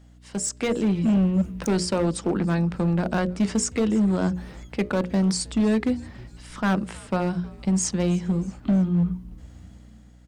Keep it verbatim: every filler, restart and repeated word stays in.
forskellige mm. på så utrolig mange punkter, og de forskelligheder kan godt være en styrke frem for en svaghed. Mm.